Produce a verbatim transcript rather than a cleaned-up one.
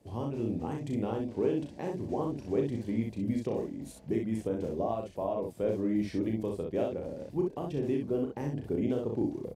one hundred ninety-nine print and one hundred twenty-three T V stories. Baby spent a large part of February shooting for Satyagraha with Ajay Devgan and Kareena Kapoor.